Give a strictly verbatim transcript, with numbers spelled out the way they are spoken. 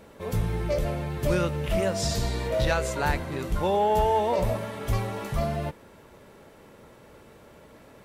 We'll kiss just like before.